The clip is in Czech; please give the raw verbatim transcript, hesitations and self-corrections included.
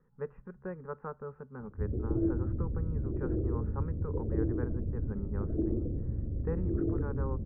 Ve čtvrtek dvacátého sedmého května se zastoupení zúčastnilo summitu o biodiverzitě v zemědělství, který uspořádalo